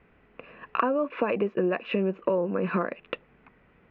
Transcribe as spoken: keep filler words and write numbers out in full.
I will fight this election with all my heart.